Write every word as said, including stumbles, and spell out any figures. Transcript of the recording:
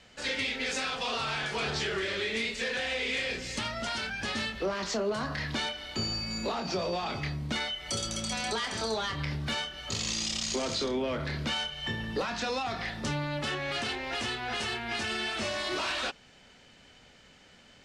To keep yourself alive, what you really need today is lots of luck. Lots of luck. Lots of luck. Lots of luck. Lots of luck.